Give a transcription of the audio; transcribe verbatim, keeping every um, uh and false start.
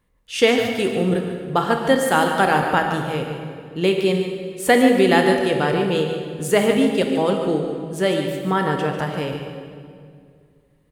شیخ کی عمر بہتر سال قرار پاتی ہے لیکن سنِ ولادت کے بارے میں ذہبی کے قول کو ضعیف مانا جاتا ہے۔